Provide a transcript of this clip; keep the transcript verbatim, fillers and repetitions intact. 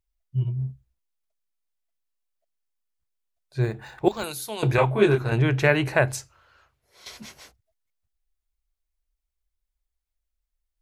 嗯，对，我可能送的比较贵的，可能就是 Jellycat。